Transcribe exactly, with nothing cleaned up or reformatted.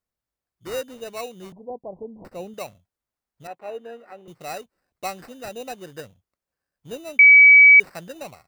बे बिजाबाव नैजिबा percent discount दं, नाथाय नों आंनिफ्राय बांसिन जानो नागिरदों। नों आं सानदों नामा?